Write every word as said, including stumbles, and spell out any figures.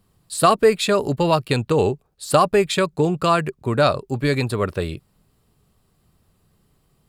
సాపేక్ష ఉపవాక్యంతో సాపేక్ష కొంకార్డ్ కూడా ఉపయోగించబడతాయి.